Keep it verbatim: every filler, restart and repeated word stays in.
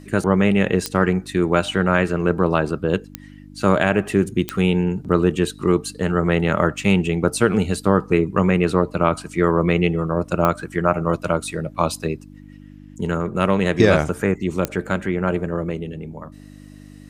because Romania is starting to westernize and liberalize a bit. So attitudes between religious groups in Romania are changing, but certainly historically, Romania is Orthodox. If you're a Romanian, you're an Orthodox. If you're not an Orthodox, you're an apostate. You know, not only have you yeah. left the faith, you've left your country, you're not even a Romanian anymore.